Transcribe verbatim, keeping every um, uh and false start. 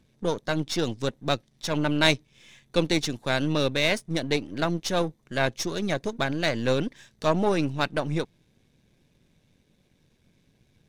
độ tăng trưởng vượt bậc trong năm nay. Công ty chứng khoán em bê ét nhận định Long Châu là chuỗi nhà thuốc bán lẻ lớn có mô hình hoạt động hiệu